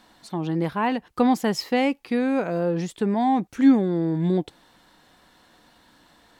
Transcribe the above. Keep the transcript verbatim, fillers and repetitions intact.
en général, comment ça se fait que euh, justement, plus on monte